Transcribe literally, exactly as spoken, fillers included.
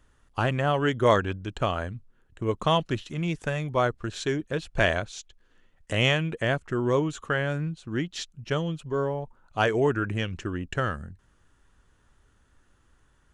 I now regarded the time to accomplish anything by pursuit as past, and after Rosecrans reached Jonesboro, I ordered him to return.